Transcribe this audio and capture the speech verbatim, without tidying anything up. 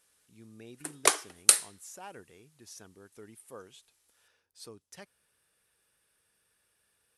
you may be listening on Saturday, December thirty-first. So tech